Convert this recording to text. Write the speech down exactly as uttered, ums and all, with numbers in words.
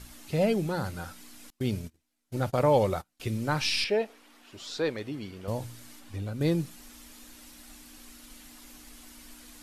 che è umana. Quindi una parola che nasce su seme divino della mente